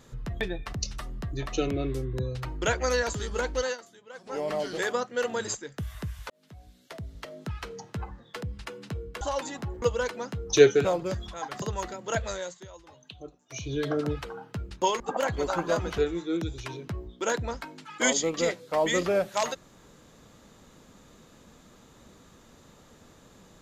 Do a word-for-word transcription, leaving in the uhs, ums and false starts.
Dip candan döndü ya. Bırak bana yaslığı, bırak bana yaslığı, bırak bana. Bebe atmıyorum Malis'te. Salcıyı bırakma. Cephe aldı. Tamam, kaldım Onka. Bırakma yaslığı, aldım onu. Artık düşecek öyle. Doğru bırakma, tamam devam et. Terimiz dönünce düşecek. Bırakma. üç, iki, bir, kaldır.